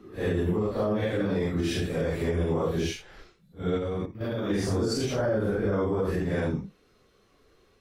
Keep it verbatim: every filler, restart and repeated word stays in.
egyre nyugodtan, nekem nélkül is egy kerekérni volt, és nem emlékszem az összes pályára, de például volt egy ilyen